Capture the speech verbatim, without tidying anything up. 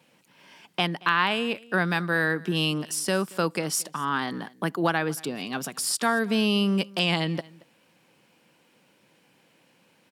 And I remember being so focused on like what I was doing. I was like starving, and